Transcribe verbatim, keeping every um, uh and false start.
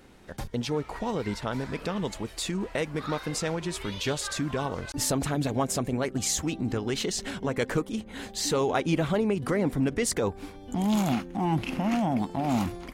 Enjoy quality time at McDonald's with two Egg McMuffin sandwiches for just two dollars. Sometimes I want something lightly sweet and delicious, like a cookie, so I eat a Honey Made Graham from Nabisco. Mmm, mmm, mmm, mmm.